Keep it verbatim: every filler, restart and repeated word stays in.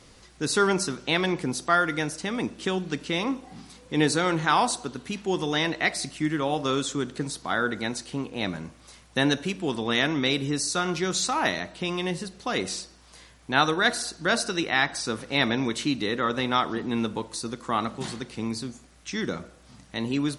The servants of Ammon conspired against him and killed the king in his own house, but the people of the land executed all those who had conspired against King Ammon. Then the people of the land made his son Josiah king in his place. Now the rest, rest of the acts of Ammon, which he did, are they not written in the books of the Chronicles of the kings of Judah? And he was